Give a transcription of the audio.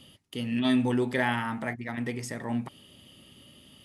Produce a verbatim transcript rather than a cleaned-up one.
que no involucran prácticamente que se rompa